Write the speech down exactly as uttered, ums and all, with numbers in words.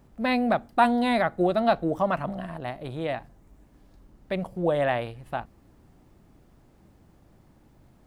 แม่งแบบตั้งแง่กับกูตั้งแต่กูเข้ามาทำงานแล้วไอ้เหี้ยเป็นควยอะไรสัตว์